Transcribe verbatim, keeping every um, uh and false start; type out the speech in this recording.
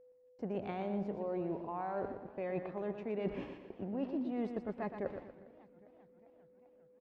to the ends, or you are very color treated, we could use the Perfector